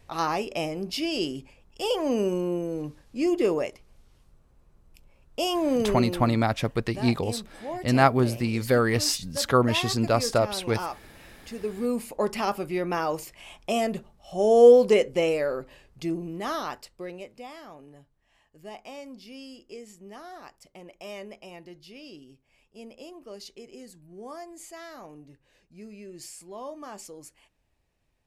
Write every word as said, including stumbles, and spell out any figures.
I N G. Ing. You do it. Ing. twenty twenty matchup with the, the Eagles. And that was the various skirmishes and dust-ups with... to the roof or top of your mouth and hold it there. Do not bring it down. The N G is not an N and a G. In English, it is one sound. You use slow muscles